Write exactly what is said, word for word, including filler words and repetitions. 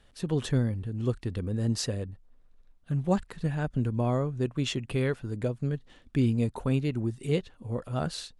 Sybil turned and looked at him and then said, "And what could happen tomorrow that we should care for the government being acquainted with it or us?